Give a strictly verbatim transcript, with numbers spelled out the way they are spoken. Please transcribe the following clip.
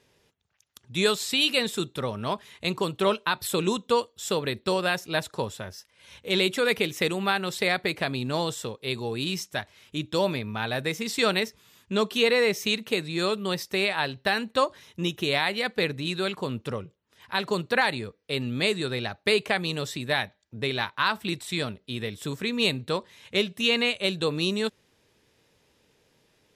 Dios sigue en su trono, en control absoluto sobre todas las cosas. El hecho de que el ser humano sea pecaminoso, egoísta y tome malas decisiones no quiere decir que Dios no esté al tanto ni que haya perdido el control. Al contrario, en medio de la pecaminosidad, de la aflicción y del sufrimiento, Él tiene el dominio